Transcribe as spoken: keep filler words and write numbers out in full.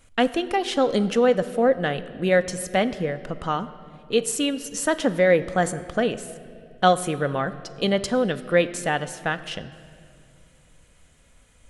I think I shall enjoy the fortnight we are to spend here, Papa. It seems such a very pleasant place, Elsie remarked in a tone of great satisfaction.